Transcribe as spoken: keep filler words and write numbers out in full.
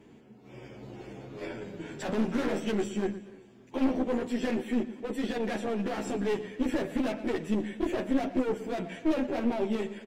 Ça va me grâce, monsieur. Comment vous comprenez une jeune fille, un petit jeune garçon de l'Assemblée, il fait ville à pédine, il fait ville à péophrabe, il n'est pas marié.